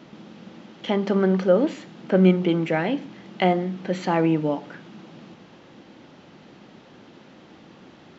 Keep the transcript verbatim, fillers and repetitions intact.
Cantonment Close, Pemimpin Drive, and Pesari Walk.